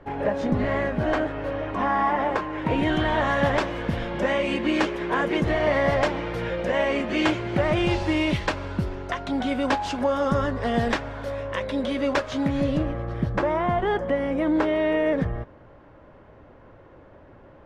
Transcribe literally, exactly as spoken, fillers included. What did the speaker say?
that you never had in your life. Baby, I'll be there. Baby, baby, I can give you what you want and I can give you what you need better than you need.